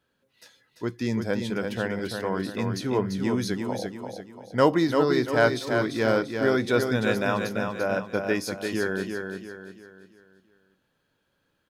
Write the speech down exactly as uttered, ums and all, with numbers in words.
with the intention of turning the story into a musical. Nobody's really attached to it yet. Really just an announcement that that they secured.